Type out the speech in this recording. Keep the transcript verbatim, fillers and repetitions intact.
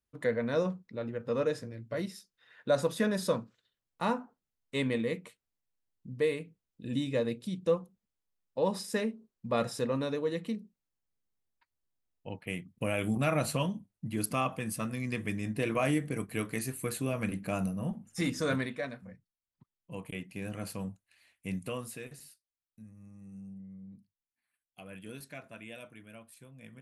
que ha ganado la Libertadores en el país. Las opciones son A, Emelec, B, Liga de Quito o C, Barcelona de Guayaquil. Ok, por alguna razón yo estaba pensando en Independiente del Valle, pero creo que ese fue Sudamericana, ¿no? Sí, Sudamericana fue. Ok, tienes razón. Entonces, mm, a ver, yo descartaría la primera opción,